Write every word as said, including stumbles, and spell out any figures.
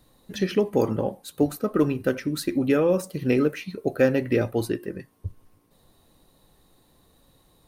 Přišlo porno, spousta promítačů si udělala z těch nejlepších okének diapozitivy.